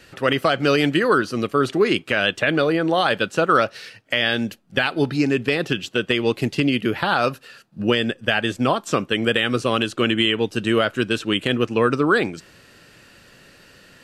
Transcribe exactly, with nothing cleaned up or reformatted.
twenty-five million viewers in the first week, uh, ten million live, et cetera. And that will be an advantage that they will continue to have when that is not something that Amazon is going to be able to do after this weekend with Lord of the Rings.